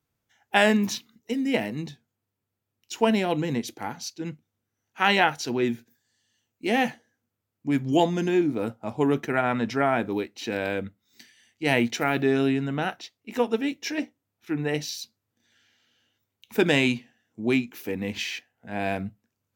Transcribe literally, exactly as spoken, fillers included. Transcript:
And in the end, twenty odd minutes passed, and Hayata with, yeah, with one manoeuvre, a Hurricanrana driver, which, um, yeah, he tried early in the match, he got the victory from this, for me, weak finish. Um,